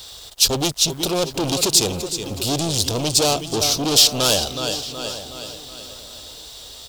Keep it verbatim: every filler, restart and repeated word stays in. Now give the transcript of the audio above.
ছবির চিত্রনাট্য লিখেছেন গিরিশ ধমিজা ও সুরেশ নায়ার।